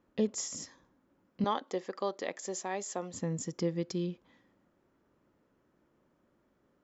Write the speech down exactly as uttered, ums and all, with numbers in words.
It's not difficult to exercise some sensitivity